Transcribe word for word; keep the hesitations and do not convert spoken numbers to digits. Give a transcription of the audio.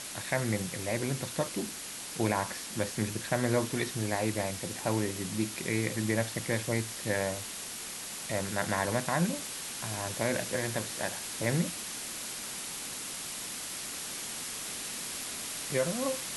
اخمن اللعيب اللي انت اخترته والعكس، بس مش بتخمن لو بتقول اسم اللعيب، يعني انت بتحاول تديك ايه، تدي نفسك كده شويه آه، آه، م- معلومات عنه عن طريق الاسئله اللي انت بتسالها، فاهمني؟ يا راجل.